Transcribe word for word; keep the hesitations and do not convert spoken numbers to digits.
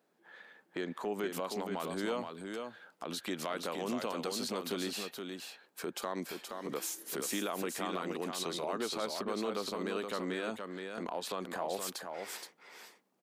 Während Covid war es nochmal höher. höher. Alles geht weiter Alles geht runter weiter und das runter. ist natürlich, das ist natürlich für Trump, für Trump oder für oder viele Amerikaner ein Grund zur Sorge. Das heißt aber nur, dass Amerika mehr im Ausland kauft,